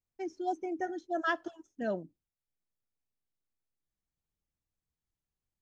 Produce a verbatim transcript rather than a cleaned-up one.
Pessoas tentando chamar atenção.